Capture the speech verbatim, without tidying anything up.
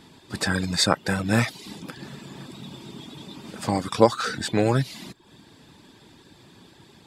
We're tailing the sack down there at five o'clock this morning.